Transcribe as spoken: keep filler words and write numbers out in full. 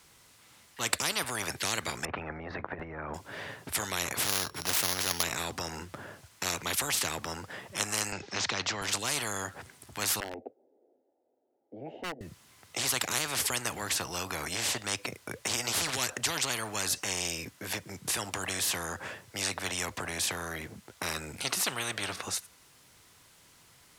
Like, I never even thought about making a music video for my for the songs on my album, uh, my first album, and then this guy George Leiter was like, you should, he's like, I have a friend that works at Logo, you should make, and he was, George Leiter was a v- film producer, music video producer, and he did some really beautiful stuff.